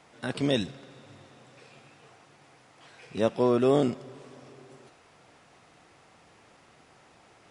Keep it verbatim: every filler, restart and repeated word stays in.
أكمل. يقولون